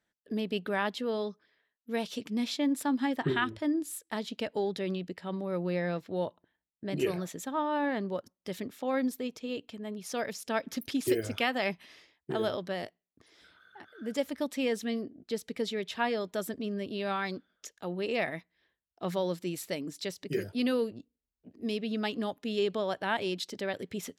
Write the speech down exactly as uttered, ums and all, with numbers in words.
maybe gradual recognition somehow that mm. happens as you get older and you become more aware of what mental yeah. illnesses are and what different forms they take, and then you sort of start to piece yeah. it together yeah. a little bit. The difficulty is when just because you're a child doesn't mean that you aren't aware of all of these things. Just because, yeah. you know, maybe you might not be able at that age to directly piece it